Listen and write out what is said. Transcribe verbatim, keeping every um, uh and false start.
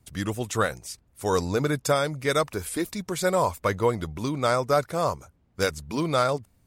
Beautiful trends. For a limited time, get up to fifty percent off by going to Blue Nile dot com. That's Blue Nile.